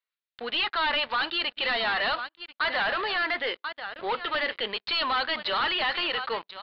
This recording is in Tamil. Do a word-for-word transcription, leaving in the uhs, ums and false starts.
புதிய காரை வாங்கி இருக்கிறாய் ஆரவ். அது அருமையானது. ஓட்டுவதற்கு நிச்சயமாக ஜாலியாக இருக்கும்.